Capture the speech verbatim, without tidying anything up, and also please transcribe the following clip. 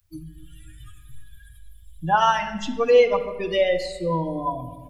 Dai, non ci voleva proprio adesso.